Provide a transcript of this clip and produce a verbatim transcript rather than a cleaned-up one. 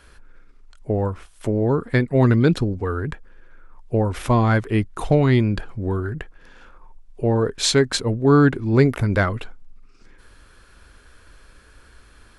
or four, an ornamental word, or five, a coined word, or six, a word lengthened out.